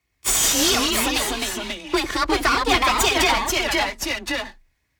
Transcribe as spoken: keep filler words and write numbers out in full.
岂有此理！为何不早点来见朕？见朕，见朕！